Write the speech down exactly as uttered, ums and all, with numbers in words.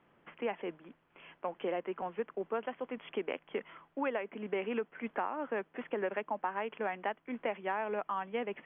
affaiblie. Donc, elle a été conduite au poste de la Sûreté du Québec, où elle a été libérée là, plus tard, puisqu'elle devrait comparaître là, à une date ultérieure là, en lien avec